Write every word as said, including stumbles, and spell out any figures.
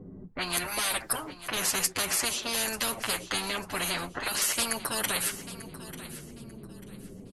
en el marco que se está exigiendo que tengan, por ejemplo, cinco ref